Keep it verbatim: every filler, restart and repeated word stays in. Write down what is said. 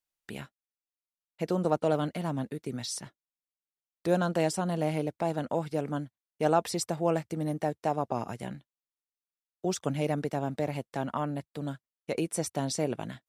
oppia. He tuntuvat olevan elämän ytimessä. Työnantaja sanelee heille päivän ohjelman ja lapsista huolehtiminen täyttää vapaa-ajan. Uskon heidän pitävän perhettään annettuna ja itsestään selvänä.